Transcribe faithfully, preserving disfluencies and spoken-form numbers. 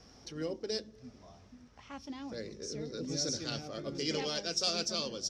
To reopen it? Half an hour, Sorry, sir. It was in a half hour. Okay, you know what? That's all. That's all it was.